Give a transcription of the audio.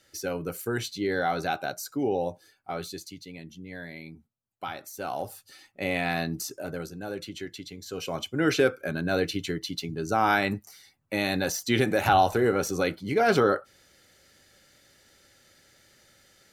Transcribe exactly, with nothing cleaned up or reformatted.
So the first year I was at that school, I was just teaching engineering by itself. And uh, there was another teacher teaching social entrepreneurship and another teacher teaching design. And a student that had all three of us was like, you guys are